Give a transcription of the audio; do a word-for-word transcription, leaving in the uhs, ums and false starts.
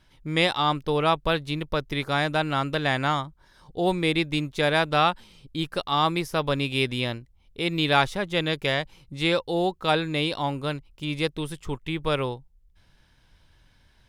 में आमतौरा पर जि'नें पत्रिकाएं दा नंद लैन्ना आं, ओह् मेरी दिन-चर्या दा इक आम हिस्सा बनी गेदियां न। एह् निराशाजनक ऐ जे ओह् कल्ल नेईं औङन की जे तुस छुट्टी पर ओ।